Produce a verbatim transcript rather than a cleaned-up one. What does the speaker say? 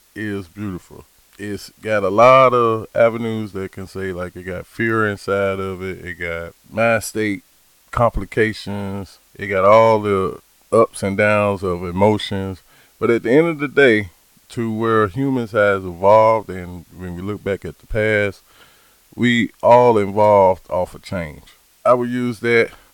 is beautiful. It's got a lot of avenues that can say, like, it got fear inside of it. It got mind state complications. It got all the ups and downs of emotions. But at the end of the day, to where humans has evolved, and when we look back at the past, we all evolved off of change. I would use that